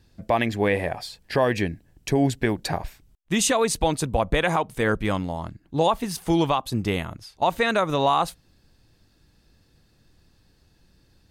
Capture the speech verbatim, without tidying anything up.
Bunnings Warehouse, Trojan, tools built tough. This show is sponsored by BetterHelp Therapy Online. Life is full of ups and downs. I've found over the last